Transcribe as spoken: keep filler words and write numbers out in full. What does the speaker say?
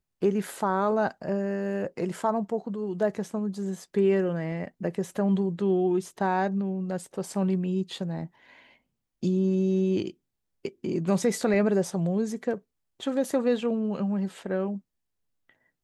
Ele fala, eh, ele fala um pouco do- da questão do desespero, né? Da questão do, do estar no- na situação limite, né? E, e não sei se tu lembra dessa música. Deixa eu ver se eu vejo um, um refrão.